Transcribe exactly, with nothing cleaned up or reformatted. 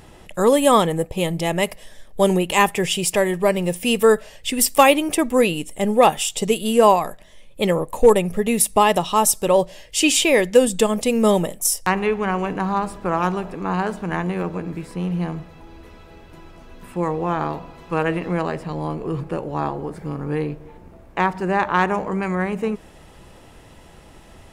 Early on in the pandemic, one week after she started running a fever, she was fighting to breathe and rushed to the E R. In a recording produced by the hospital, she shared those daunting moments. I knew when I went in the hospital, I looked at my husband, I knew I wouldn't be seeing him for a while, but I didn't realize how long that while was going to be. After that, I don't remember anything.